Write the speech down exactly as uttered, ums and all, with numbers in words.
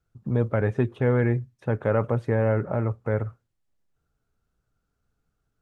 Me parece chévere sacar a pasear a, a los perros.